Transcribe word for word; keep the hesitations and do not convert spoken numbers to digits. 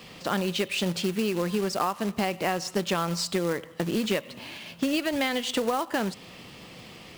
on Egyptian T V, where he was often pegged as the Jon Stewart of Egypt. He even managed to welcome